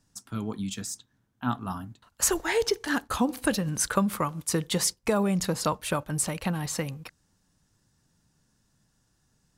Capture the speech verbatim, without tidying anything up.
as per what you just outlined. So where did that confidence come from to just go into a soap shop and say, can I sing?